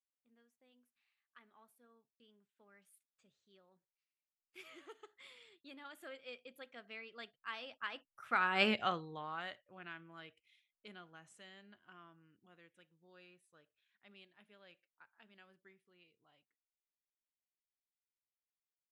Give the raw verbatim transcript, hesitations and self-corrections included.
in those things, I'm also being forced to heal. You know, so it it's like a very like I I cry a lot when I'm like in a lesson, um, whether it's like voice, like I mean, I feel like I, I mean, I was briefly like